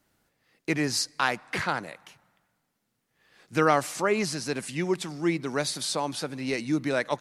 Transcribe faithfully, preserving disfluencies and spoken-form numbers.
It is iconic. There are phrases that if you were to read the rest of Psalm seventy-eight, you would be like, okay,